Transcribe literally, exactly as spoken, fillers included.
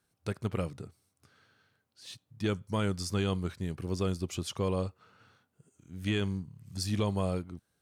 Tak naprawdę. Ja mając znajomych, nie wiem, prowadząc do przedszkola, wiem z iloma